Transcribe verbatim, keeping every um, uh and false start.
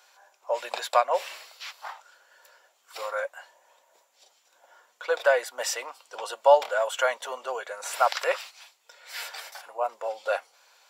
holding this panel. Got it. Clip there is missing. There was a bolt there. I was trying to undo it and snapped it. And one bolt there.